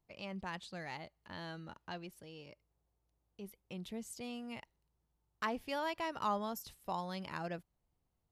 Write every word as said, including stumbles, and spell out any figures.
and Bachelorette, um, obviously is interesting. I feel like I'm almost falling out of